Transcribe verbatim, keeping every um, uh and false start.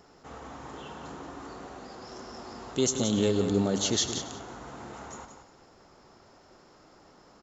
песня я люблю мальчишки